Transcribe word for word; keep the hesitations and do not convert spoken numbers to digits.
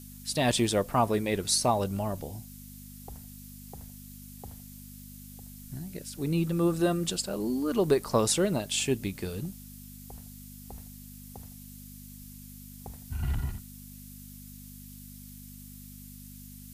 Statues are probably made of solid marble. I guess we need to move them just a little bit closer, and that should be good.